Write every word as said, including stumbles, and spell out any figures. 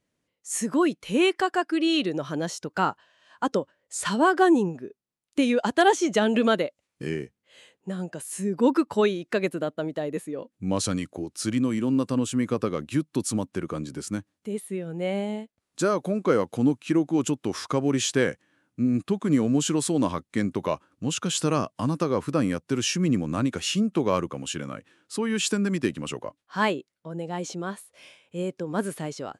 すごい低価格リールの話とか、あとサワガニングっていう新しいジャンルまで、ええ、なんかすごく濃いいっかげつだったみたいですよ。まさにこう釣りのいろんな楽しみ方がギュッと詰まってる感じですね。ですよね。じゃあ今回はこの記録をちょっと深掘りして、うん、特に面白そうな発見とか、もしかしたらあなたが普段やってる趣味にも何かヒントがあるかもしれない、そういう視点で見ていきましょうか。はい、お願いします。えーとまず最初は